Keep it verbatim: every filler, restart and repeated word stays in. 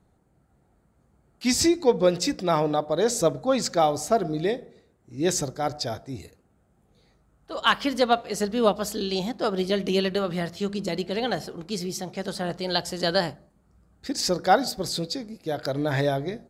किसी को वंचित ना होना पड़े, सबको इसका अवसर मिले, ये सरकार चाहती है। तो आखिर जब आप एसएलपी वापस ले लिए हैं तो अब रिजल्ट डीएलएड अभ्यर्थियों की जारी करेंगे ना? उनकी भी संख्या तो साढ़े तीन लाख से ज़्यादा है। फिर सरकार इस पर सोचेगी क्या करना है आगे।